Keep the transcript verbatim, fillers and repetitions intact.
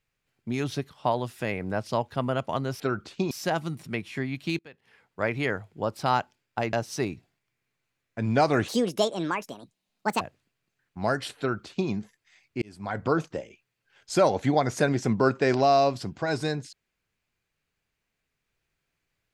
Music Hall of Fame. That's all coming up on the thirteenth. seventh. Make sure you keep it right here. What's Hot I S C. Another huge date in March, Danny. What's that? March thirteenth is my birthday. So if you want to send me some birthday love, some presents,